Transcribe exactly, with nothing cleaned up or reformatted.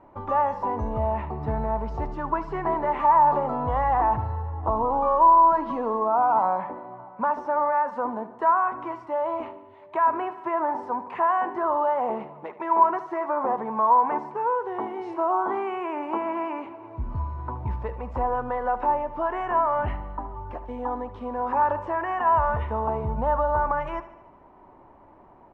Lesson, yeah. Turn every situation into heaven, yeah. Oh, you are my sunrise on the darkest day. Got me feeling some kind of way. Make me wanna savor every moment slowly, slowly. You fit me, tailor-made, love how you put it on. Got the only key, know how to turn it on. The way you nibble on my ear.